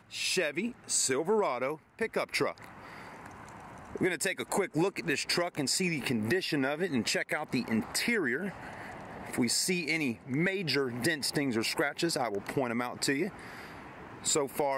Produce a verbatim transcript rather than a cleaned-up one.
Chevy Silverado pickup truck. We're going to take a quick look at this truck and see the condition of it and check out the interior. If we see any major dents, stings, or scratches, I will point them out to you. So far,